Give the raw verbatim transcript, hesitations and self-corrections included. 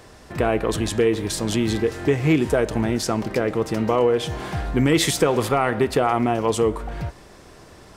Kijken, als er iets bezig is, dan zie je ze de, de hele tijd eromheen staan om te kijken wat hij aan het bouwen is. De meest gestelde vraag dit jaar aan mij was ook: